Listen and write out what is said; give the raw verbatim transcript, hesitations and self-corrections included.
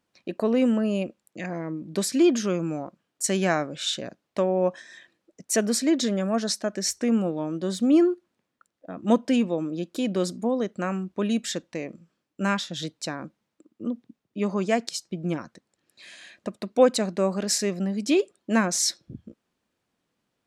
І коли ми досліджуємо це явище, то це дослідження може стати стимулом до змін, мотивом, який дозволить нам поліпшити наше життя, ну, його якість підняти. Тобто потяг до агресивних дій нас